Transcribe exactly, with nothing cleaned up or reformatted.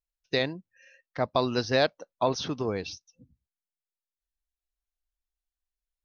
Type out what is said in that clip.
s'estén cap al desert al sud-oest.